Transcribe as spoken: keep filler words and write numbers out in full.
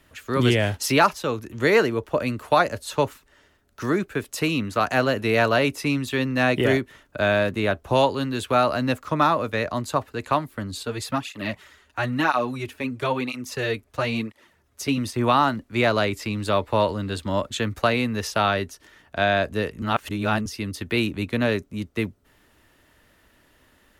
for others. Yeah. Seattle really were putting quite a tough group of teams, like L A, the L A teams are in their group. Yeah. Uh, they had Portland as well, and they've come out of it on top of the conference, so they're smashing it. And now you'd think going into playing teams who aren't the L A teams or Portland as much, and playing the sides uh, that you fancy them to beat, they're gonna you, they